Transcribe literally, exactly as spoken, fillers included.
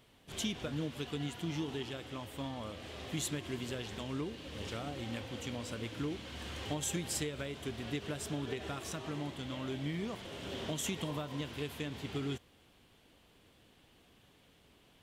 Type, nous on préconise toujours déjà que l'enfant euh, puisse mettre le visage dans l'eau, déjà, une accoutumance avec l'eau. Ensuite, ça va être des déplacements au départ simplement tenant le mur. Ensuite, on va venir greffer un petit peu le